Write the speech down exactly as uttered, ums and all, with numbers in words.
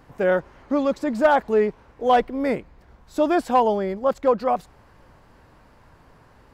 there who looks exactly like me. So this Halloween, let's go drop